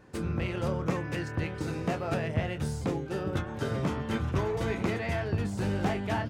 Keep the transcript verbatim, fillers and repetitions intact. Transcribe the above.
Mail order mistakes and never had it so good. Go ahead and listen like I